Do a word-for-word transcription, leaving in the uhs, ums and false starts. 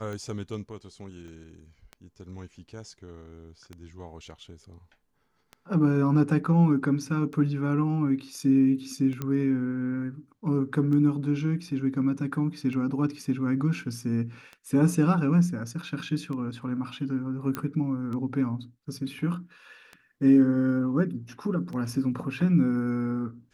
Euh, ça m'étonne pas, de toute façon, il est, il est tellement efficace que c'est des joueurs recherchés, ça. Ah bah, un attaquant euh, comme ça, polyvalent, euh, qui sait, qui sait jouer euh, euh, comme meneur de jeu, qui sait jouer comme attaquant, qui sait jouer à droite, qui sait jouer à gauche, c'est, c'est assez rare et ouais, c'est assez recherché sur, euh, sur les marchés de, de recrutement euh, européens, ça c'est sûr. Et euh, ouais, donc, du coup, là, pour la saison prochaine, euh,